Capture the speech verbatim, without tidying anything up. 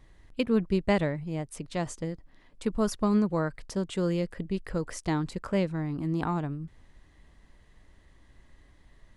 It would be better, he had suggested, to postpone the work till Julia could be coaxed down to Clavering in the autumn.